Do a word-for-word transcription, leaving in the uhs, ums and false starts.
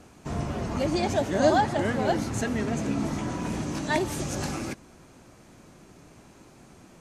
Yes, of good, course, of course. Send me a message. I